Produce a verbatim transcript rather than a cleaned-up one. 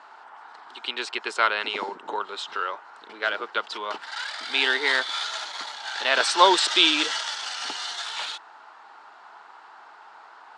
You can just get this out of any old cordless drill. We got it hooked up to a meter here, and at a slow speed.